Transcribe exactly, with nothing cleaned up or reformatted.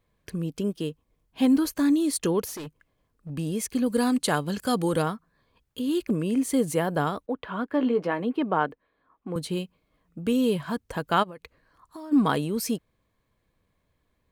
meeting के हिंदुस्तानी store से बीस किलोग्राम चावल का बोरा एक मील से ज़्यादा उठा कर ले जाने के बाद मुझे बेहद थकावट और मायूसी